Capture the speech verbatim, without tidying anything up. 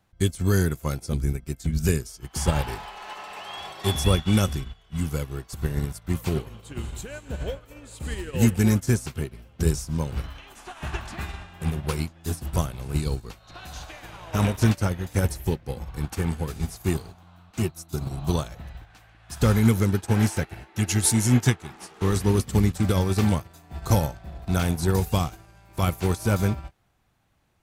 It's rare to find something that gets you this excited. It's like nothing you've ever experienced before. You've been anticipating this moment, and the wait is finally over. Hamilton Tiger Cats football in Tim Hortons Field. It's the new black. Starting November twenty-second, get your season tickets for as low as twenty-two dollars a month. Call nine zero five, five four seven,